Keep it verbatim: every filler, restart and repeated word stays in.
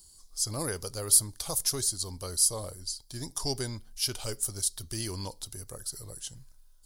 scenario, but there are some tough choices on both sides. Do you think Corbyn should hope for this to be or not to be a Brexit election?